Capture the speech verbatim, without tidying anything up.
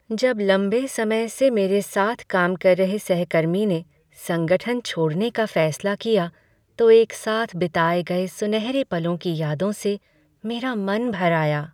जब लंबे समय से मेरे साथ काम कर रहे सहकर्मी ने संगठन छोड़ने का फैसला किया तो एक साथ बिताए गए सुनहरे पलों की यादों से मेरा मन भर आया।